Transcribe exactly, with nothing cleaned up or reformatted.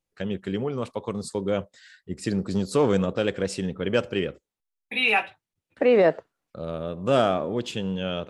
Камиль Калимуллин, ваш покорный слуга, Екатерина Кузнецова и Наталья Красильникова. Ребят, привет. Привет. Привет. Да, очень